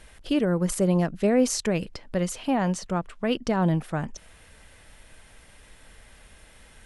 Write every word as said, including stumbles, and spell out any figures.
Peter was sitting up very straight, but his hands dropped right down in front.